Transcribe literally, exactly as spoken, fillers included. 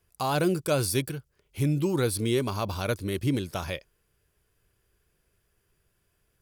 Ironing کا ذکر ہندو رزمیے مہابھارت میں بھی ملتا ہے۔